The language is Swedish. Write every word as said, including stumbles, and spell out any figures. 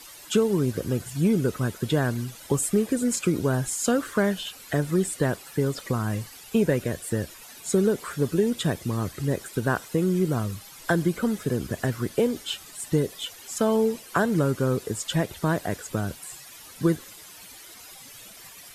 Jewelry that makes you look like the gem, or sneakers and streetwear so fresh, every step feels fly. eBay gets it. So look for the blue check mark next to that thing you love and be confident that every inch, stitch, sole, and logo is checked by experts. With